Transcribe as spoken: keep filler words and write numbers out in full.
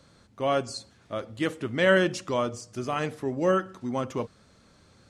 God's uh, gift of marriage, God's design for work. We want to